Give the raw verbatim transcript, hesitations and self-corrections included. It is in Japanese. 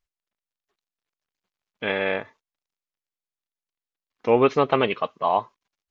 えー、動物のために買った？